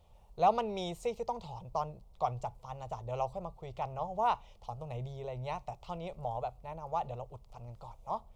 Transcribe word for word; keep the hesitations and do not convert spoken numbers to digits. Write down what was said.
แล้วมันมีซี่ที่ต้องถอนตอนก่อนจัดฟันอาจารย์เดี๋ยวเราค่อยมาคุยกันเนาะว่าถอนตรงไหนดีอะไรเงี้ยแต่เท่านี้หมอแบบแนะนำว่าเดี๋ยวเราอุดฟันกันก่อนเนาะ